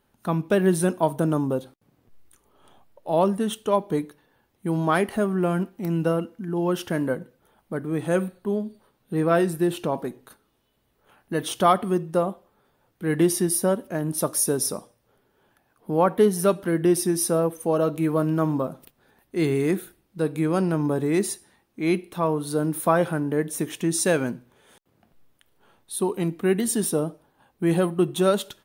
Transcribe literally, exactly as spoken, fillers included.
comparison of the number. All this topic you might have learned in the lower standard, but we have to revise this topic. Let's start with the predecessor and successor. What is the predecessor for a given number? If the given number is eight thousand five hundred sixty-seven, so in predecessor we have to just